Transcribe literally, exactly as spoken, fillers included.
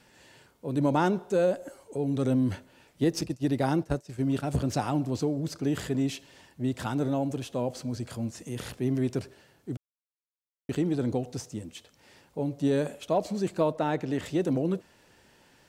Und im Moment, äh, unter dem jetzigen Dirigent, hat sie für mich einfach einen Sound, der so ausgeglichen ist wie keiner anderen Stabsmusik. Und ich bin immer wieder, ich immer wieder ein Gottesdienst. Und die Stabsmusik geht eigentlich jeden Monat.